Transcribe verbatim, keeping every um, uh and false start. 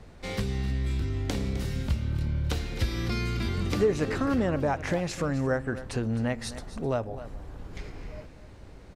There's a comment about transferring records to the next level.